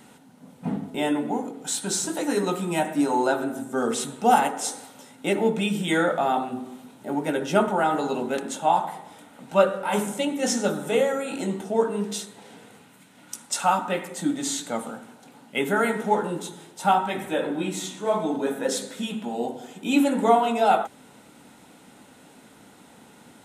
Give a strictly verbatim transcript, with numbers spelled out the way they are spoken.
And we're specifically looking at the eleventh verse, but it will be here, um, and we're going to jump around a little bit and talk. But I think this is a very important topic to discover. A very important topic that we struggle with as people, even growing up.